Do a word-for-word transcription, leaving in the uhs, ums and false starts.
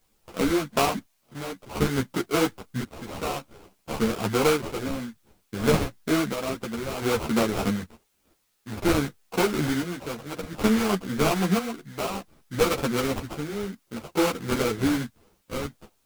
היו פעם כל נטיעות מתפיסה שעבורי שלום שזה הוא ברא את הבריאה והסיבה לפעמים. וכן, כל עניינים שהפכות החיצוניות גם הוא בא דרך הדברים החיצוניים לחקור ולהבין את